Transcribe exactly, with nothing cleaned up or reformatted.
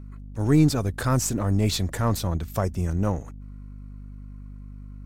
Marines are the constant our nation counts on to fight the unknown.